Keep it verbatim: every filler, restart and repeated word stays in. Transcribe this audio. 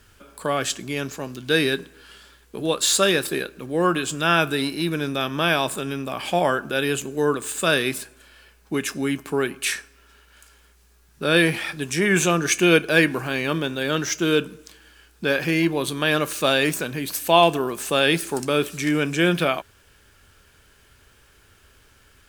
Christ again from the dead. But what saith it? The word is nigh thee, even in thy mouth and in thy heart. That is the word of faith which we preach. They, the Jews understood Abraham, and they understood that he was a man of faith, and he's the father of faith for both Jew and Gentile.